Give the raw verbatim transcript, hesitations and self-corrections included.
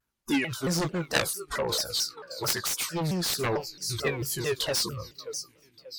The invisible death process was extremely slow in the castle.